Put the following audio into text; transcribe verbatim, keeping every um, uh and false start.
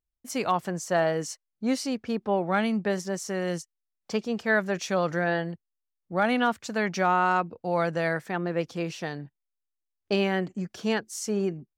He often says, you see people running businesses, taking care of their children, running off to their job or their family vacation, and you can't see